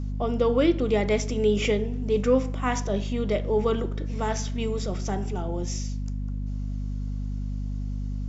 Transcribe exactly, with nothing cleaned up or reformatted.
On the way to their destination, they drove past a hill that overlooked vast fields of sunflowers.